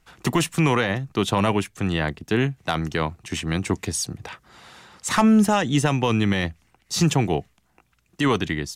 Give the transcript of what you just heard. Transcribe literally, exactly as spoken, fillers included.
듣고 싶은 노래 또 전하고 싶은 이야기들 남겨주시면 좋겠습니다. 삼사이삼 번님의 신청곡 띄워드리겠습니다.